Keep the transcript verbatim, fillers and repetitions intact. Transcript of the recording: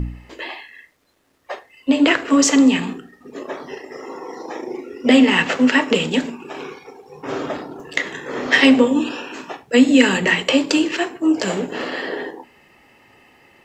nên đắc vô sanh nhận. Đây là phương pháp đệ nhất. hai mươi bốn. Bấy giờ Đại Thế Chí Pháp Vương Tử